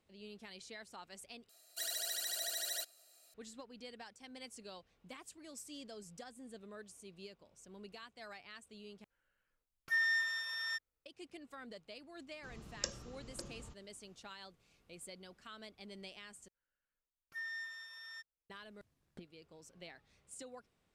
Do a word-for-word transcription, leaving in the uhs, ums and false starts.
the Union County Sheriff's Office, and which is what we did about ten minutes ago. That's where you'll see those dozens of emergency vehicles. And when we got there, I asked the Union County. They could confirm that they were there, in fact, for this case of the missing child. They said no comment, and then they asked not emergency vehicles there. Still working.